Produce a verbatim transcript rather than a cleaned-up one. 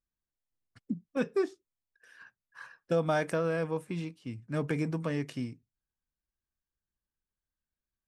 Tomara que ela, eu vou fingir aqui. Não, eu peguei do banho aqui.